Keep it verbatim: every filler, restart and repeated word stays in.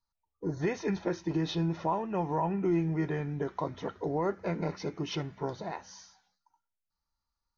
This investigation found no wrongdoing within the contract award and execution process.